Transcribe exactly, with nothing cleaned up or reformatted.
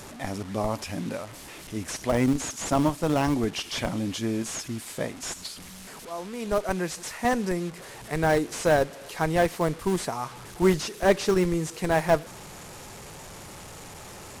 as a bartender. He explains some of the language challenges he faced. Well, me not understanding, and I said, "Kan jij voor een pusa?" which actually means, "Can I have